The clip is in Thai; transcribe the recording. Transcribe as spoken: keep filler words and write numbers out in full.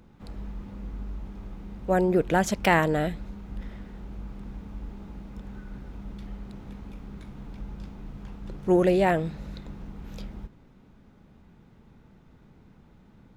วันหยุดราชการนะรู้หรือยัง